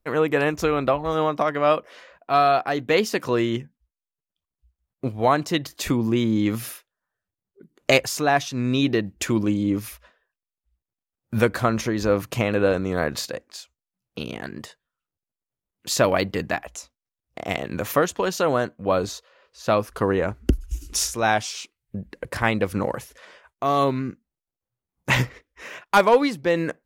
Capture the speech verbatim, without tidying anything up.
really get into and don't really want to talk about. Uh, I basically wanted to leave, slash needed to leave the countries of Canada and the United States. And so I did that. And the first place I went was South Korea, slash kind of north. Um, I've always been